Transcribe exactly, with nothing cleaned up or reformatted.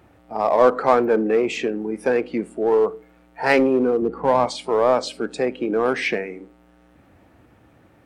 uh, our condemnation. We thank you for hanging on the cross for us, for taking our shame.